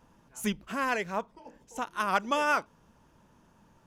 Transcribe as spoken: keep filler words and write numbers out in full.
สิบห้าเลยครับสะอาดมาก